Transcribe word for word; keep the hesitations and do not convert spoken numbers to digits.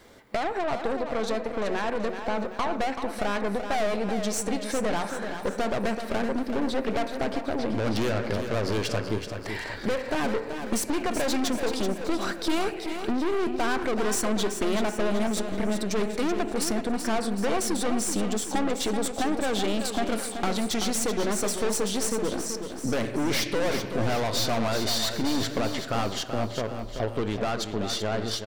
É o relator do projeto em plenário, o deputado Alberto Fraga, do P L do Distrito Federal. Deputado Alberto Fraga, muito bom dia, obrigado por estar aqui com a gente. Bom dia, é um prazer estar aqui. Deputado, explica para a gente um pouquinho, por que limitar a progressão de pena, pelo menos o cumprimento de oitenta por cento no caso desses homicídios cometidos contra agentes, contra agentes de segurança, as forças de segurança? Bem, o histórico com relação a esses crimes praticados contra autoridades policiais